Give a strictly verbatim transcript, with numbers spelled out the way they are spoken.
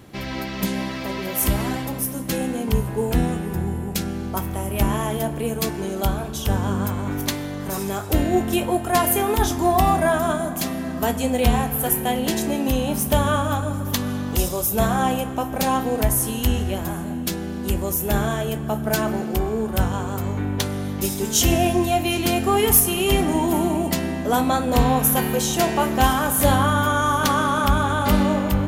Поднялся он ступенями в гору, повторяя природный ландшафт. Храм науки украсил наш город, в один ряд со столичными встав. Его знает по праву Россия, его знает по праву Урал. Ведь учение великую силу Ломоносов еще показал.